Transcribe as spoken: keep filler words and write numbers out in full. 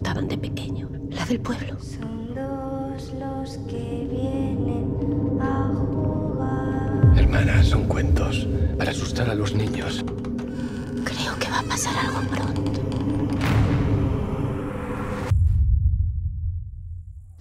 estaban de pequeño, la del pueblo. Son dos los que vienen a jugar. Hermana, son cuentos para asustar a los niños. Creo que va a pasar algo pronto.